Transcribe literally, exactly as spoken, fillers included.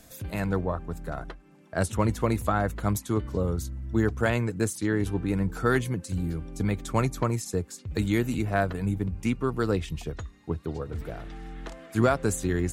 and their walk with God. As twenty twenty-five comes to a close, we are praying that this series will be an encouragement to you to make twenty twenty-six a year that you have an even deeper relationship with the Word of God. Throughout this series,